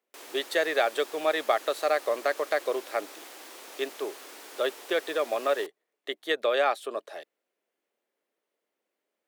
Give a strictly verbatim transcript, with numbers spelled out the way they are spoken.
ବିଚାରୀ ରାଜକୁମାରୀ ବାଟସାରା କନ୍ଦାକଟା କରୁଥାନ୍ତି, କିନ୍ତୁ ଦୈତ୍ୟଟିର ମନରେ ଟିକିଏ ଦୟା ଆସୁନଥାଏ।